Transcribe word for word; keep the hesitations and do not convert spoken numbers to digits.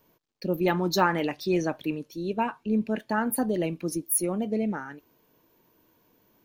Troviamo già nella Chiesa primitiva l'importanza della imposizione delle mani.